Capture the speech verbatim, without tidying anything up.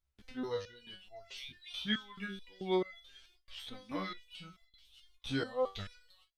Приложение творческих сил Листулова становится театр.